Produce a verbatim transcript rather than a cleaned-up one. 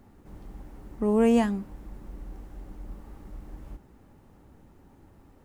รู้หรือยัง